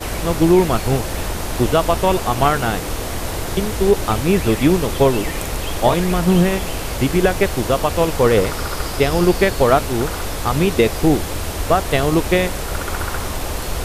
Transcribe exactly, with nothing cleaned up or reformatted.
কৃষ্ণগুৰুৰ মানুহ, পূজা পাতল আমাৰ নাই। কিন্তু আমি যদিও নকৰোঁ, অইন মানুহে যিবিলাকে পূজা পাতল কৰে তেওঁলোকে কৰাটো আমি দেখোঁ বা তেওঁলোকে